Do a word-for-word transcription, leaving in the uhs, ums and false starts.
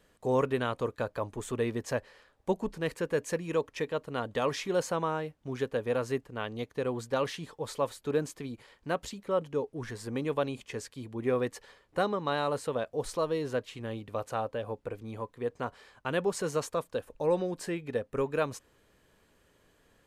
Koordinátorka kampusu Dejvice: pokud nechcete celý rok čekat na další Lesamáj, můžete vyrazit na některou z dalších oslav studentství, například do už zmiňovaných Českých Budějovic. Tam majálesové oslavy začínají dvacátého prvního května. A nebo se zastavte v Olomouci, kde program